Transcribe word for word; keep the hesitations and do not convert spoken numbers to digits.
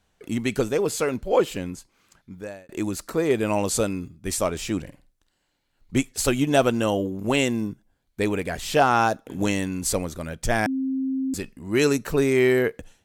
Because there were certain portions that it was cleared and all of a sudden they started shooting. Be- so you never know when they would have got shot, when someone's going to attack. Is it really clear?